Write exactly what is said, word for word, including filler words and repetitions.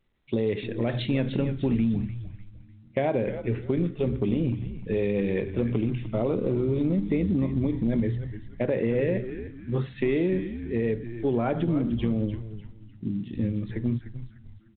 flecha. Lá tinha trampolim. Cara, eu fui no trampolim, é, trampolim que fala, eu não entendo muito, né? Mas, cara, é você é, pular de um, de um de, não sei como,